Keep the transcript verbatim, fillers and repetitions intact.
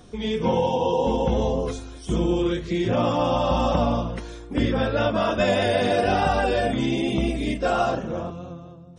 Mi voz surgirá, viva en la madera de mi guitarra.